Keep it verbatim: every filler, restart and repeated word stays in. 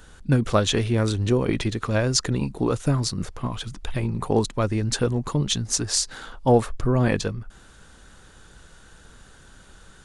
No pleasure he has enjoyed, he declares, can equal a thousandth part of the pain caused by the internal consciousness of pariahdom.